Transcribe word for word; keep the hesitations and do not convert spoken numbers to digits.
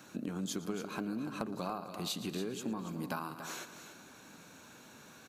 연습을 하는 하루가 되시기를 소망합니다.